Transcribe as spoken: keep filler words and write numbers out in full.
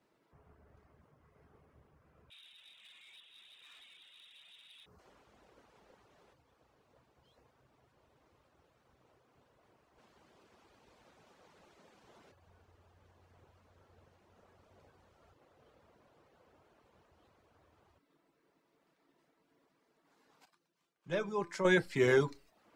Now we'll try a few